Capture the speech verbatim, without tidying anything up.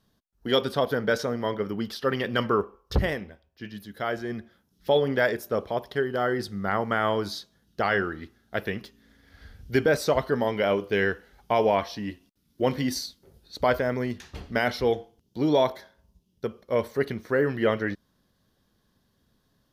We got the top ten best-selling manga of the week, starting at number ten, Jujutsu Kaisen. Following that, it's the Apothecary Diaries, Mao Mao's Diary, I think. The best soccer manga out there, Awashi, One Piece, Spy Family, Mashal, Blue Lock, the uh, frickin' Freyr and Beyond.